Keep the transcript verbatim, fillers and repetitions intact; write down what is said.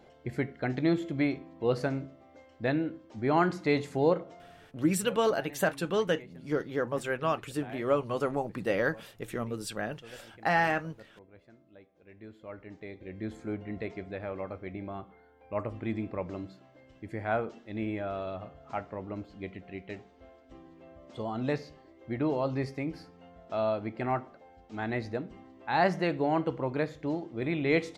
If it continues to be worsen, then beyond stage four, reasonable and acceptable that your your mother-in-law and presumably your own mother won't be there if your own mother's around. Um, progression like reduce salt intake, reduce fluid intake if they have a lot of edema, lot of breathing problems. If you have any uh, heart problems, get it treated. So unless we do all these things, uh, we cannot manage them. As they go on to progress to very late